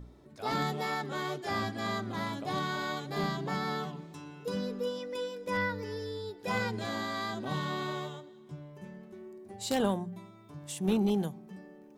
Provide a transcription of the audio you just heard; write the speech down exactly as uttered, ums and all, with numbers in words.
Dynamo, dynamo, dynamo. דידי מדרי דנמה. שלום, שמי נינו.